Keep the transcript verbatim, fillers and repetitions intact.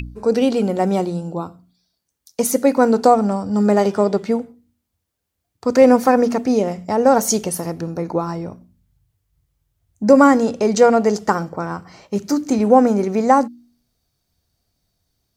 coccodrilli nella mia lingua. E se poi quando torno non me la ricordo più? Potrei non farmi capire, e allora sì che sarebbe un bel guaio. Domani è il giorno del Tanquara e tutti gli uomini del villaggio